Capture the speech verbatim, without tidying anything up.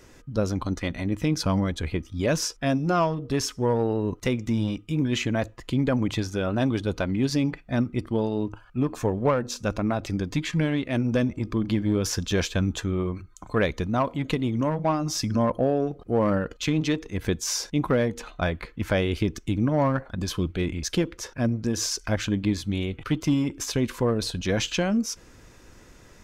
doesn't contain anything, so I'm going to hit yes. And now this will take the English United Kingdom, which is the language that I'm using, and it will look for words that are not in the dictionary, and then it will give you a suggestion to correct it. Now you can ignore once, ignore all, or change it if it's incorrect. Like if I hit ignore, this will be skipped, and this actually gives me pretty straightforward suggestions.